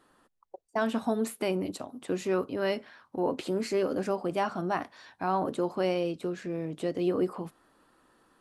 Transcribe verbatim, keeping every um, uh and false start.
像是 homestay 那种，就是因为我平时有的时候回家很晚，然后我就会就是觉得有一口